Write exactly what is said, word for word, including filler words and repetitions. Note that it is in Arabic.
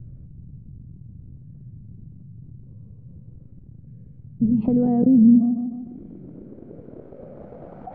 دي حلوة أوي دي.